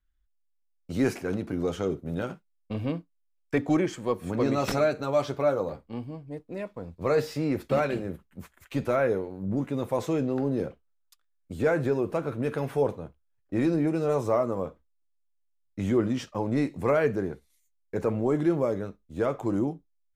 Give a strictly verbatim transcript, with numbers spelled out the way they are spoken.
Если они приглашают меня... Угу. Ты куришь в, в Мне насрать на ваши правила. Угу. Это не я понял. В России, в Таллине, в, в Китае, в Буркина-Фасо и на Луне. Я делаю так, как мне комфортно. Ирина Юрьевна Розанова, ее лично, а у ней в райдере, это мой Гринваген, я курю,